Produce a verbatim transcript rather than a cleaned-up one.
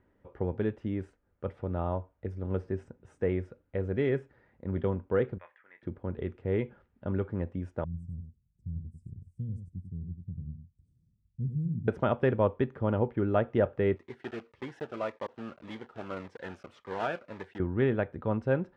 probabilities. But for now, as long as this stays as it is and we don't break above twenty-two point eight K, I'm looking at these down. That's my update about Bitcoin. I hope you liked the update. If you did, please hit the like button, leave a comment and subscribe. And if you really like the content,